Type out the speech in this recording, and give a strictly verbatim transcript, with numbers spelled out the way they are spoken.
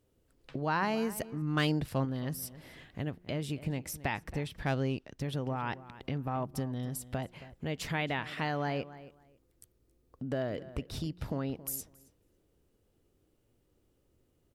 Wise mindfulness, and as you can expect, there's probably, there's a lot involved in this, but I'm going to try to highlight the the key points.